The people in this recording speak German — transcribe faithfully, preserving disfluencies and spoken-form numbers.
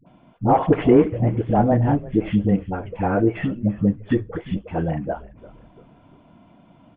Auch besteht ein Zusammenhang zwischen dem arkadischen und dem zyprischen Kalender.